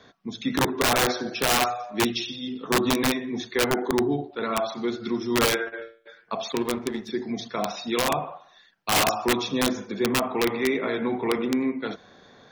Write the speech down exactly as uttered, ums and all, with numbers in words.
Mužský kruh právě je součást větší rodiny mužského kruhu, která v sobě sdružuje absolventy výcviku Mužská síla a společně s dvěma kolegy a jednou kolegyní